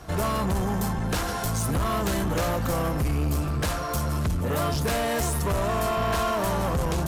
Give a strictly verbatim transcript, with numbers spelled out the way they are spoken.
Дому з Новим роком і Рождеством.